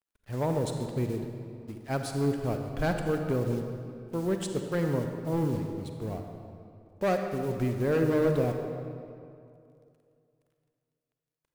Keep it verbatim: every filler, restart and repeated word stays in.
have almost completed the absolute hut patchwork building for which the framework only was brought, but it will be very well adapted